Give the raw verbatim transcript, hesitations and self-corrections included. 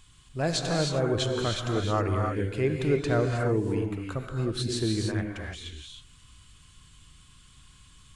Last time I was in Castellanaria, there came to the town for a week a company of Sicilian actors.